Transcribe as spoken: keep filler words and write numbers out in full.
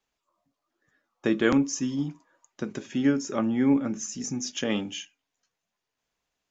They don't see that the fields are new and the seasons change.